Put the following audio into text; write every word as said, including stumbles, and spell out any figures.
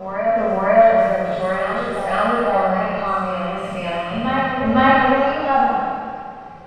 Memorial, Memorial is a memorial to the founding of the Lincoln Colony and his family. In my, in my, what do you have?